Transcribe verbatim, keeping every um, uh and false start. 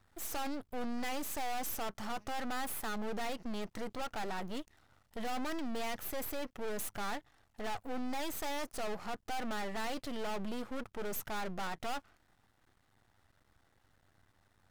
सन् उन्नाइस सय सतहत्तरमा सामुदायिक नेतृत्वका लागि रमन म्याग्सेसे पुरस्कार र उन्नाइस सय चौहत्तरमा राइट लवलीहुड पुरस्कारबाट